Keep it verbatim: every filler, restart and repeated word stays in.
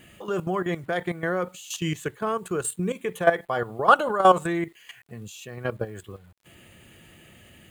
Liv Morgan backing her up, she succumbed to a sneak attack by Ronda Rousey and Shayna Baszler.